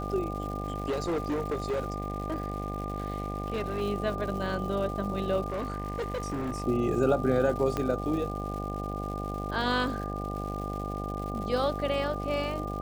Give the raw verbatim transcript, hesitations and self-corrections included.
y, y pienso que tiene un concierto. Qué risa, Fernando, estás muy loco. Sí, sí, esa es la primera cosa. ¿Y la tuya? Ah, yo creo que